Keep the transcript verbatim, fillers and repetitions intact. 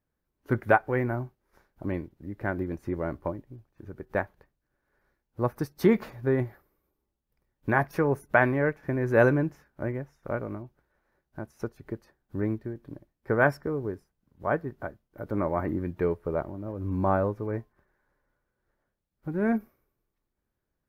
Look that way now. I mean, you can't even see where I'm pointing, which is a bit daft. Loftus-Cheek, the natural Spaniard in his element, I guess. I don't know. That's such a good ring to it. Carrasco with, why did I, I don't know why he even dove for that one. That was miles away. But uh,